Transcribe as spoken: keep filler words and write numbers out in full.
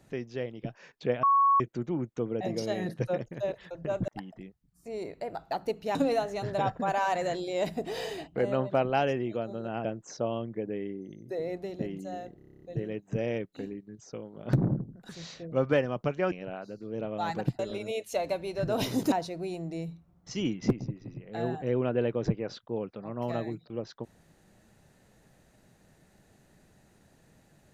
igienica, cioè ha detto tutto Eh praticamente. certo, certo, già da Sentiti. sì, eh, ma a te piace si andrà a parare da lì, Per non ehm, parlare di quando nasce Song dei De dei Led dei dei Zeppelin. Led Zeppelin, insomma. Sì, sì. Va bene, ma parliamo da dove eravamo Vai, partiti. dall'inizio hai capito dove piace quindi? Sì, sì, sì, sì, sì, è u Eh. è una delle cose che ascolto, non ho una Okay. cultura sco